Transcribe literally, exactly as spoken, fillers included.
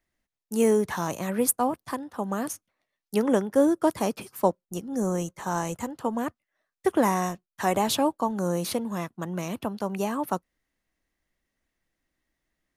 Như thời Aristotle, Thánh Thomas, những luận cứ có thể thuyết phục những người thời Thánh Thomas, tức là thời đa số con người sinh hoạt mạnh mẽ trong tôn giáo và